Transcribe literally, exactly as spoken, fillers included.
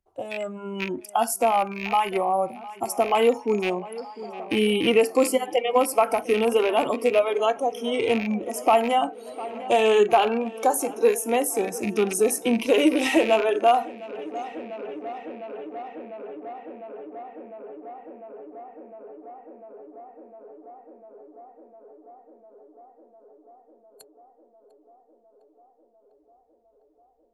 em, hasta mayo ahora, hasta mayo, junio. Y, y después ya tenemos vacaciones de verano, que la verdad que aquí en España eh, dan casi tres meses, entonces es increíble, la verdad.